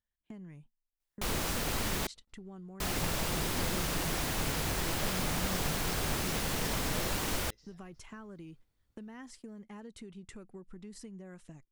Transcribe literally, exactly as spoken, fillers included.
Henry. Her face changed to one morning. The vitality, the masculine attitude he took were producing their effect.